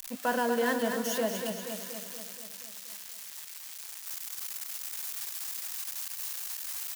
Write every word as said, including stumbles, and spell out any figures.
iparraldean Errusiarekin.